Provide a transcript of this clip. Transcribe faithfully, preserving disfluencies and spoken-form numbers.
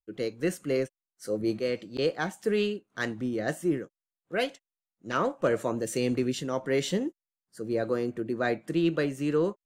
to take this place. So we get A as three and B as zero, right? Now perform the same division operation. So we are going to divide three by zero.